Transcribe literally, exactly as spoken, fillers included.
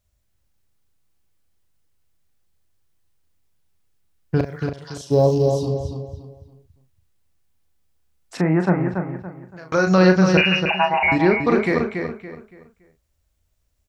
Claro, claro que sí, así, así. Sí, yo también. La verdad no había pensado en el vidrio porque